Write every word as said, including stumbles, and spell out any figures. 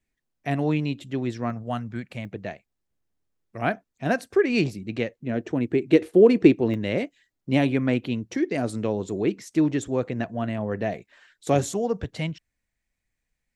and all you need to do is run one boot camp a day, right? And that's pretty easy to get, you know, twenty, get forty people in there. Now you're making two thousand dollars a week, still just working that one hour a day. So I saw the potential